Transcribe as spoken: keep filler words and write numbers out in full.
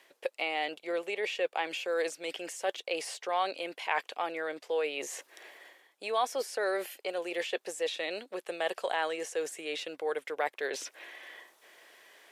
and your leadership, I'm sure, is making such a strong impact on your employees. You also serve in a leadership position with the Medical Alley Association Board of Directors.